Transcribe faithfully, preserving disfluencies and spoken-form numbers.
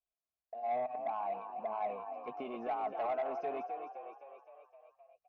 Eh dai, dai, che ti risalta, guarda queste orecchie.